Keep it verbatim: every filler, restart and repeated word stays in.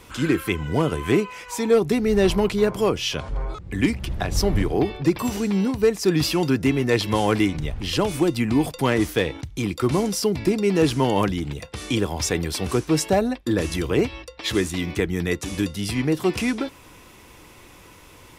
qui les fait moins rêver, c'est leur déménagement qui approche. Luc, à son bureau, découvre une nouvelle solution de déménagement en ligne, j'envoie du lourd point F R. Il commande son déménagement en ligne. Il renseigne son code postal, la durée, choisit une camionnette de dix-huit mètres cubes,